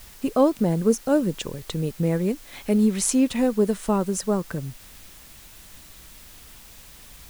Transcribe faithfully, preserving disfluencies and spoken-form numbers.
The old man was overjoyed to meet Marian, and he received her with a father's welcome.